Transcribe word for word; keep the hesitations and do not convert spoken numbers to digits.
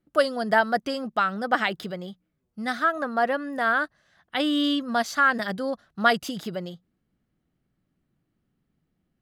ꯑꯩꯉꯣꯟꯗ ꯃꯇꯦꯡ ꯄꯥꯡꯅꯕ ꯍꯥꯏꯈꯤꯕꯅꯤ꯫ ꯅꯍꯥꯛꯅ ꯃꯔꯝꯅ ꯑꯩ ꯃꯁꯥꯟꯅ ꯑꯗꯨ ꯃꯥꯏꯊꯤꯈꯤꯕꯅꯤ꯫